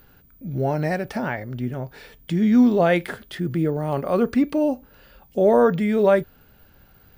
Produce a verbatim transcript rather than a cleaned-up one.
one at a time. Do you know, do you like to be around other people, or do you like